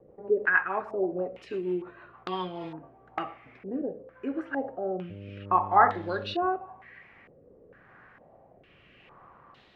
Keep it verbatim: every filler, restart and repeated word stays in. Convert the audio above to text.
I also went to um a, not a, it was like um an art workshop.